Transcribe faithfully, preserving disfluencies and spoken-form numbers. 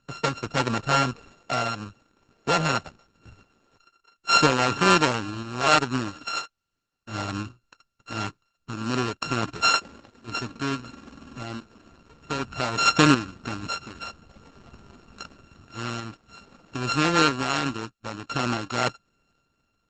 Thanks for taking the time. Um, what happened? So I heard a lot of news. Um, uh, in the middle of campus. It's a big, um, pro-Palestinian demonstration. And there was no way around it by the time I got